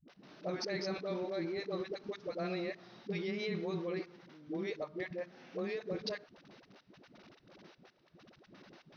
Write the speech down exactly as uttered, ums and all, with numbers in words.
अब इसका एग्जाम कब होगा ये तो अभी तक कुछ पता नहीं है। तो यही एक बहुत बड़ी बुरी अपडेट है और ये परीक्षा